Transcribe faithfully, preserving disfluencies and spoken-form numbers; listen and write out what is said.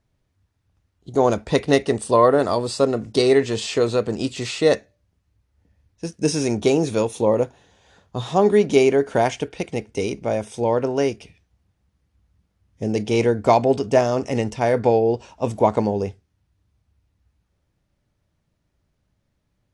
You go on a picnic in Florida, and all of a sudden a gator just shows up and eats your shit. This, this is in Gainesville, Florida. A hungry gator crashed a picnic date by a Florida lake. And the gator gobbled down an entire bowl of guacamole.